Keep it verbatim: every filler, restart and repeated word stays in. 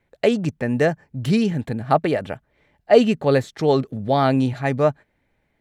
ꯑꯩꯒꯤ ꯇꯟꯗ ꯘꯤ ꯍꯟꯊꯅ ꯍꯥꯞꯄ ꯌꯥꯗ꯭ꯔꯥ? ꯑꯩꯒꯤ ꯀꯣꯂꯦꯁꯇ꯭ꯔꯣꯜ ꯋꯥꯡꯉꯤ ꯍꯥꯏꯕ